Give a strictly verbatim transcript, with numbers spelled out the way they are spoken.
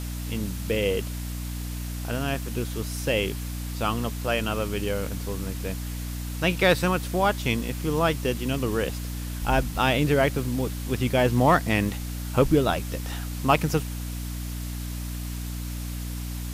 in bed. I don't know if this was safe, so I'm gonna play another video until the next day. Thank you guys so much for watching. If you liked it, you know the rest. I, I interacted with you guys more, and hope you liked it. Like and subscribe.